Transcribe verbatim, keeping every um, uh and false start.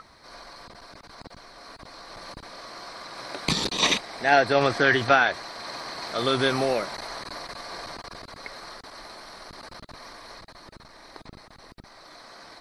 Now it's almost thirty-five. A little bit more.